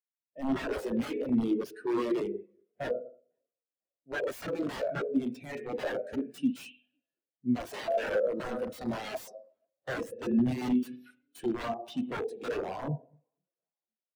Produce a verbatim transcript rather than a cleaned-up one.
And yet it's innate in me was creating a, what was something that the intangible that I couldn't teach myself or learn from someone else, as the need to want people to get along.